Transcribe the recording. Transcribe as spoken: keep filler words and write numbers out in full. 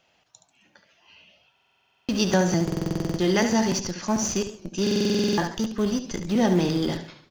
Il étudie dans un de lazariste français dirigé par Hippolyte Duhamel.